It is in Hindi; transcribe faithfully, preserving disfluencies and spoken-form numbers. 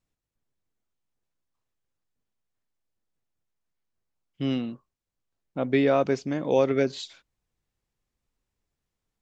हम्म। अभी आप इसमें और वेज।